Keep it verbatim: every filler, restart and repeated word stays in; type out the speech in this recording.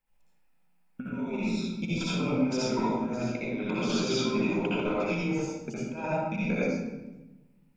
Luis hizo algunas preguntas en el proceso de fotografías está diverso.